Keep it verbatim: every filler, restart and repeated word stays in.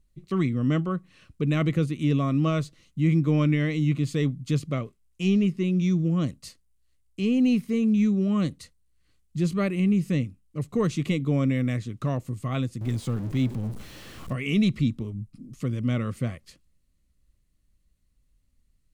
three, remember? But now because of Elon Musk, you can go in there and you can say just about anything you want. Anything you want. Just about anything. Of course, you can't go in there and actually call for violence against certain people or any people, for the matter of fact.